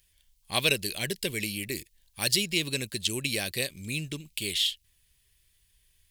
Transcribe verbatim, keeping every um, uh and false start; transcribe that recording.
அவரது அடுத்த வெளியீடு அஜய் தேவ்கனுக்கு ஜோடியாக மீண்டும் கேஷ்.